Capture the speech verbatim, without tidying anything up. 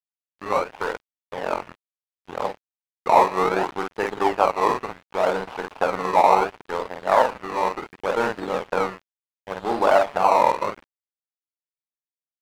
realized that, and, you know, all the we're taking days off work and driving six, seven hours to go hang out and do all this together and do that stuff, and we'll laugh now,